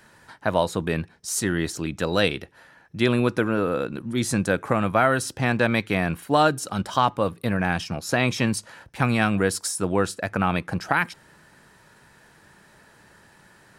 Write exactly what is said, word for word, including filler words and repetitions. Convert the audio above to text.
have also been seriously delayed. Dealing with the uh, recent uh, coronavirus pandemic and floods on top of international sanctions, Pyongyang risks the worst economic contraction